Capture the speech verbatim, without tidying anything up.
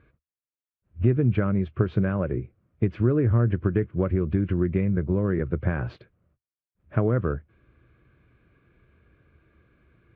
Given Johnny's personality, it's really hard to predict what he'll do to regain the glory of the past. However,